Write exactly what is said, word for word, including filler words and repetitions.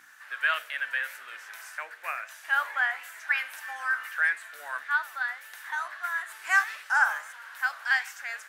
Develop innovative solutions. Help us. Help us. Transform. Transform. Help us. Help us. Help us. Help us transform.